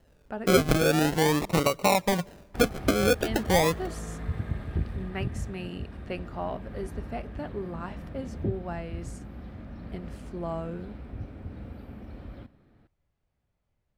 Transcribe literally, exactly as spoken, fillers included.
But it and what this makes me think of is the fact that life is always in flow.